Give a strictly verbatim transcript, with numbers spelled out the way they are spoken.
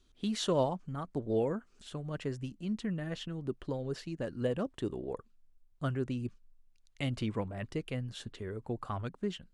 He saw not the war so much as the international diplomacy that led up to the war, under the anti-romantic and satirical comic vision.